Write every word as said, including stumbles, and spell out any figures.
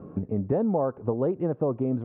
In Denmark, the late N F L games